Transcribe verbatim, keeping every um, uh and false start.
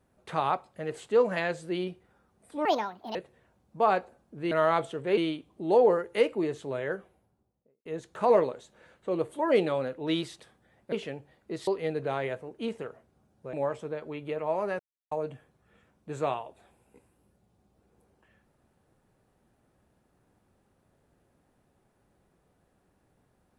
top, and it still has the fluorinone in it, but the, in our observation, the lower aqueous layer is colorless. So the fluorinone, at least, is still in the diethyl ether more, so that we get all of that solid dissolved.